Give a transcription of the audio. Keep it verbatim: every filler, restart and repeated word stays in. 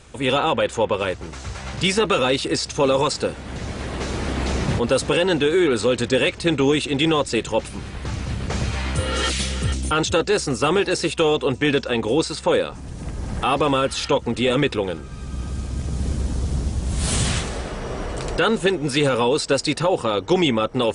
auf ihre Arbeit vorbereiten. Dieser Bereich ist voller Roste. Und das brennende Öl sollte direkt hindurch in die Nordsee tropfen. Anstattdessen sammelt es sich dort und bildet ein großes Feuer. Abermals stocken die Ermittlungen. Dann finden sie heraus, dass die Taucher Gummimatten auf